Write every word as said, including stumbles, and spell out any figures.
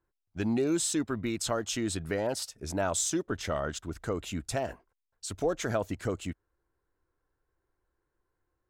The new Super Beats Heart Chews Advanced is now supercharged with Co Q ten. Support your healthy Co Q